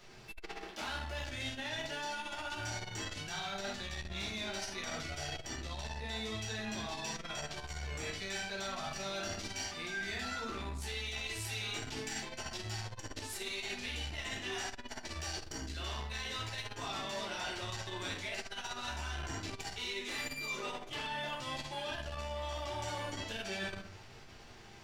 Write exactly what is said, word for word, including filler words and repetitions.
Nada tenías que hablar, lo que yo tengo ahora, tuve que trabajar y bien duro. Sí, sí, sí, mi nena, lo que yo tengo ahora lo tuve que trabajar y bien duro. Ya yo no puedo tener